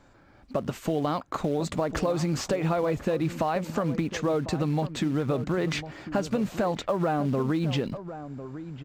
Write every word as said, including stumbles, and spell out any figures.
But the fallout caused by closing State Highway thirty-five from Beach Road to the Motu River Bridge has been felt around the region.